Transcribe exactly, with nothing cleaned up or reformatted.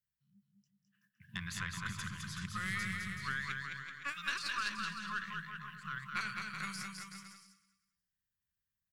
And the cycle continues. Right, right.